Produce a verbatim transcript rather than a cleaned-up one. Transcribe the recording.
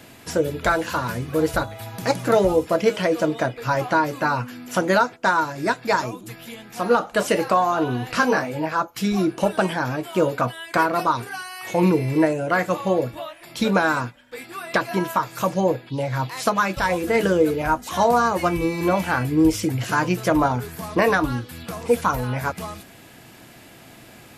เสริมการขายบริษัทแอคโกรประเทศไทยจำกัดภายใต้ตาสัญลักษณ์ตายักษ์ใหญ่สำหรับเกษตรกรท่านไหนนะครับที่พบปัญหาเกี่ยวกับการระบาดของหนูในไร่ข้าวโพดที่มากัดกินฝักข้าวโพดนะครับสบายใจได้เลยนะครับเพราะว่าวันนี้น้องหานมีสินค้าที่จะมาแนะนำให้ฟังนะครับ